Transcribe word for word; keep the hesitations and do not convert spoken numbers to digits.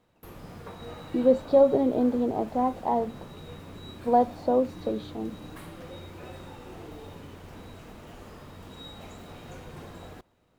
He was killed in an Indian attack at Bledsoe Station.